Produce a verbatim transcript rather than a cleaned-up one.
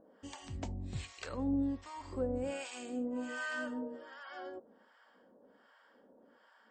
永不会。